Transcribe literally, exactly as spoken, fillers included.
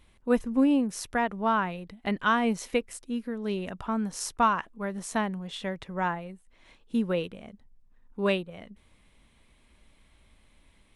with wings spread wide and eyes fixed eagerly upon the spot where the sun was sure to rise, he waited, waited.